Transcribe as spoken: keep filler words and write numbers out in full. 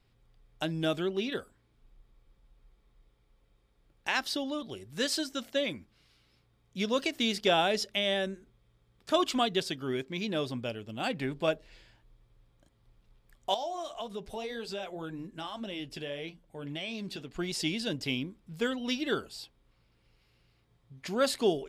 another leader. Absolutely. This is the thing. You look at these guys, and Coach might disagree with me. He knows them better than I do, but all of the players that were nominated today or named to the preseason team, they're leaders. Driscoll